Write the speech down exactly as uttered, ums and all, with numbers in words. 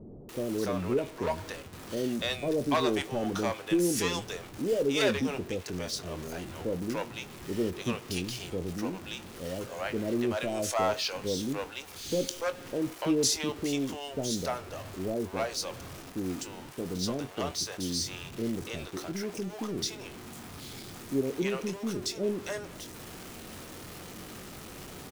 found it blocked them. And, and other people, other people will come and then film them. them. Yeah, they're, yeah, they're going to beat the person up, I know, probably. probably. They're going to kick him, him, probably. Alright, right. They might even fire shots, probably. probably. But, but until, until people stand up, rise up, rise up to, to so the so nonsense we see in the country, in the country it will continue. continue. You know, it, you know, it will continue. continue. And, and